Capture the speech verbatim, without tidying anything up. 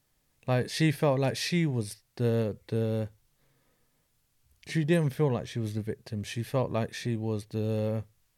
Like, she felt like she was the the. She didn't feel like she was the victim. She felt like she was the